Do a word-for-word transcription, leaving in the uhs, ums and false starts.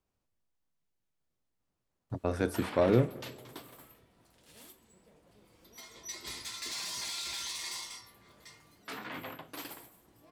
Was ist jetzt die Frage?